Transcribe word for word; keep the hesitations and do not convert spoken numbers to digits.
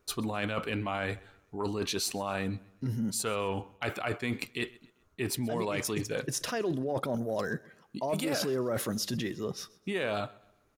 would line up in my religious line. Mm-hmm. So I, th- I think it it's more I mean, likely it's, it's, that it's titled Walk on Water. Obviously yeah. a reference to Jesus. Yeah.